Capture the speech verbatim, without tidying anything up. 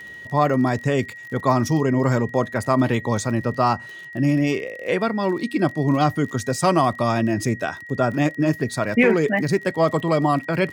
Pardon My Take, joka on suurin urheilupodcast Amerikoissa, niin, tota, niin, niin ei varmaan ollut ikinä puhunut F yksi sanaakaan ennen sitä, kun tämä Netflix-sarja tuli. Ja sitten kun alkoi tulemaan Red